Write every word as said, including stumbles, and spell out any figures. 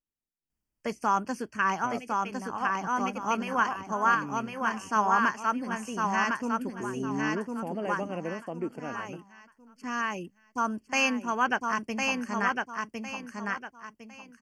ไปซ้อมแต่สุดท้ายอ้อไปซ้อมแต่สุดท้ายอ้อไม่อ้อไม่ไหวเพราะว่าอ้อไม่ไหวซ้อมอ่ะซ้อมถึงสี่ห้าทุ่มทุกวันห้าทุ่มทุกวันทำไมต้องซ้อมดึกขนาดนั้นใช่ซ้อมเต้นเพราะว่าแบบอาร์ตเป็นของคณะแบบอาร์ตเป็นของคณะ